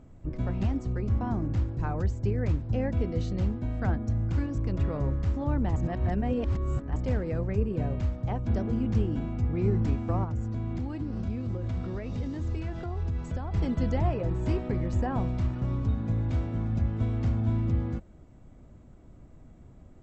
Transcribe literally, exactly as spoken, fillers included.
For hands-free phone, power steering, air conditioning, front, cruise control, floor mats, M A S, stereo radio, F W D, rear defrost. Wouldn't you look great in this vehicle? Stop in today and see for yourself.